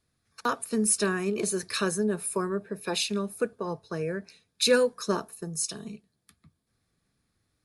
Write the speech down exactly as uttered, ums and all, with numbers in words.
Klopfenstein is a cousin of former professional football player Joe Klopfenstein.